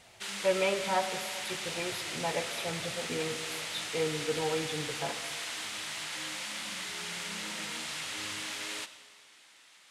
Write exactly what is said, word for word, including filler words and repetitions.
Their main task is to produce medics from different units in the Norwegian defence.